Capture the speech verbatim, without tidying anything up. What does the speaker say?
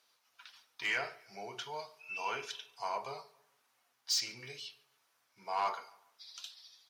Der Motor läuft aber ziemlich mager.